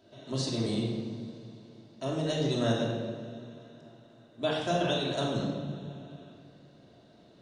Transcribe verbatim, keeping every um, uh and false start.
مسلمين أم من أجل ماذا؟ بحثا عن الأمن